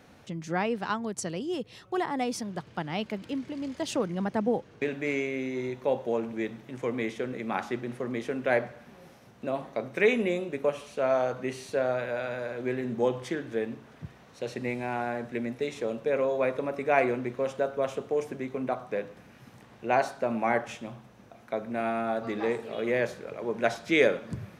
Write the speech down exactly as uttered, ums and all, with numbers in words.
Drive angot sa layi, wala anay isang dakpanay kag implementasyon nga matabo. Will be coupled with information, a massive information drive, no, kag training because uh, this uh, will involve children sa sining uh, implementation, pero why ito matigayon because that was supposed to be conducted last uh, March, no, kag na delay. Oh yes, last year.